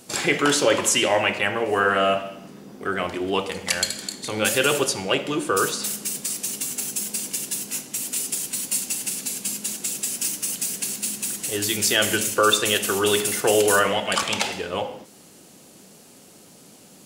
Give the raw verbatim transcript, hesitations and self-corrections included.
paper so I could see on my camera where uh, we're going to be looking here. So I'm going to hit up with some light blue first. As you can see, I'm just bursting it to really control where I want my paint to go.